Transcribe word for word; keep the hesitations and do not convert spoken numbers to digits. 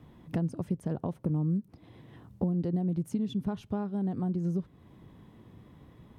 ganz offiziell aufgenommen. Und in der medizinischen Fachsprache nennt man diese Sucht